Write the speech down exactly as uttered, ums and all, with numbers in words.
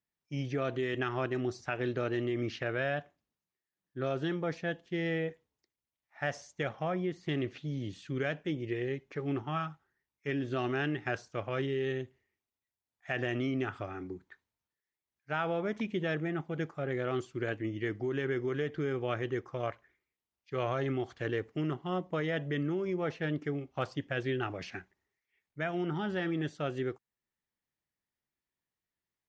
ایجاد نهاد مستقل داده نمی شود، لازم باشد که هسته های صنفی صورت بگیره که اونها الزاماً هسته های علنی نخواهند بود. روابطی که در بین خود کارگران صورت میگیره، گله به گله توی واحد کار جاهای مختلف، اونها باید به نوعی باشن که اون آسیب پذیر نباشن و اونها زمین سازی بکنن.